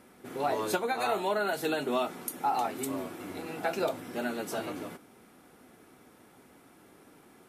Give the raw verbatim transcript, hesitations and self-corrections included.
Buhay. Sa pagkakaroon, ah. mura na silang dua. Ah, ah. Yung, oh. yung tatlo. Ganun lang sa tatlo.